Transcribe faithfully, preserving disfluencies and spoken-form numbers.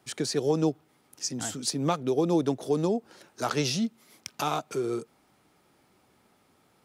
puisque c'est Renault. C'est une, ouais. une marque de Renault. Et donc Renault, la régie, a... Euh,